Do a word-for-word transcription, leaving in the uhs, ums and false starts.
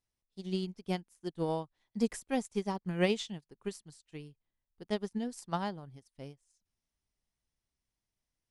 He leaned against the door and expressed his admiration of the Christmas tree, but there was no smile on his face.